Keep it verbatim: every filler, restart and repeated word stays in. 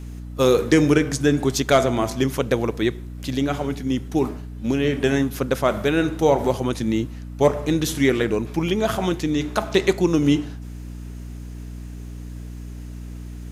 démb rek gis nañ ko ci Casamance li mu fa développé yëpp ci li nga xamante ni pôle mu ne danañ fa defaat beneen port boo xamante ni port industriel lay doon pour li nga xamante ni capter économie